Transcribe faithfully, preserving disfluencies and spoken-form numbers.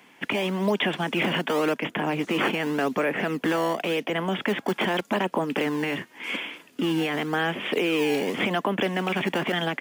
Es que hay muchos matices a todo lo que estabais diciendo. Por ejemplo, eh, tenemos que escuchar para comprender. Y además, eh, si no comprendemos la situación en la que